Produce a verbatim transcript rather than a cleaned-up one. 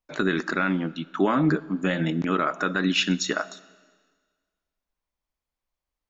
La scoperta del cranio di Tuang venne ignorata dagli scienziati.